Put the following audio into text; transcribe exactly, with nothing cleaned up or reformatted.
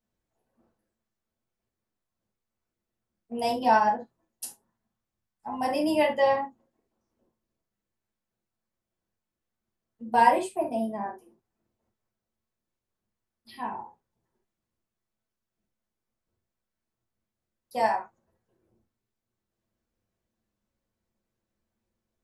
नहीं यार, अब मन ही नहीं करता है। बारिश में नहीं नहाती। हाँ। क्या?